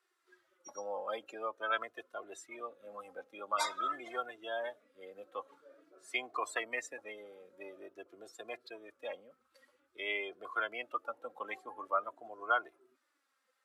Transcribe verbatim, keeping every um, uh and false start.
Y como ahí quedó claramente establecido, hemos invertido más de mil millones ya en estos cinco o seis meses de, de, de, del primer semestre de este año, eh, mejoramientos tanto en colegios urbanos como rurales.